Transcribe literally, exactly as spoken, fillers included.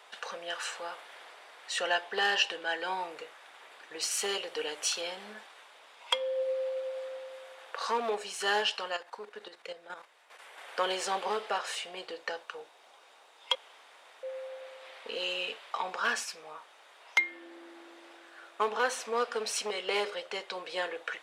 Première fois, sur la plage de ma langue, le sel de la tienne, prends mon visage dans la coupe de tes mains, dans les embruns parfumés de ta peau, et embrasse-moi. Embrasse-moi comme si mes lèvres étaient ton bien le plus